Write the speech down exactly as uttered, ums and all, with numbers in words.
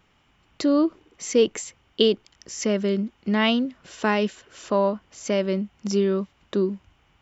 two six eight seven nine five four seven zero two